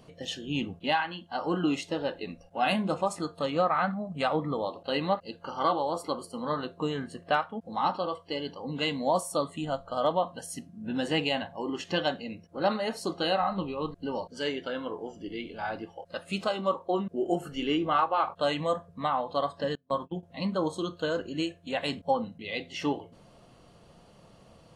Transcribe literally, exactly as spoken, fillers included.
تشغيله، يعني اقول له يشتغل امتى، وعند فصل التيار عنه يعود لوضعه. تايمر الكهرباء واصله باستمرار للكويلز بتاعته، ومعاه طرف ثالث اقوم جاي موصل فيها الكهرباء بس بمزاجي انا، اقول له اشتغل امتى، ولما يفصل تيار عنه بيعود لوضعه زي تايمر اوف ديلي العادي خالص. طب في تايمر اون واوف ديلي مع بعض، تايمر معه طرف ثالث برضه عند وصول التيار اليه يعد اون، بيعد شغل.